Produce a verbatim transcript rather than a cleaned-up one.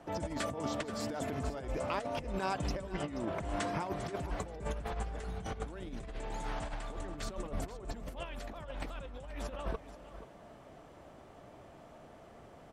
to these posts with Steph and Clay. I cannot tell you how difficult Green, looking for someone to throw it to, finds Curry cutting, lays it up.